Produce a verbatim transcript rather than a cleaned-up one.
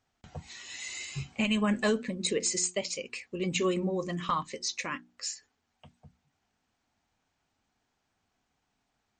Anyone open to its aesthetic will enjoy more than half its tracks.